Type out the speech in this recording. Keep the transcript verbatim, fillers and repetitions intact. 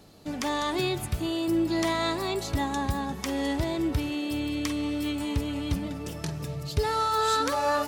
Weil's Kindlein schlafen will. Schlaf,